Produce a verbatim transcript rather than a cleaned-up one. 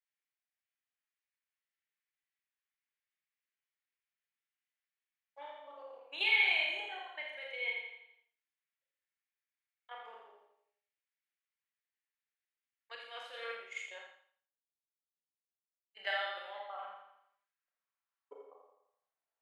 Oo, niye? Niye devam etmedin? Abo. Motivasyonun düştü. Bir daha dur ondan.